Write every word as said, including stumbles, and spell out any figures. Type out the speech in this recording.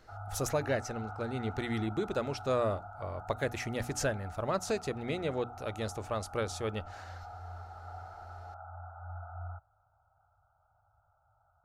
в сослагательном наклонении привели бы, потому что э, пока это еще не официальная информация, тем не менее, вот агентство France Press сегодня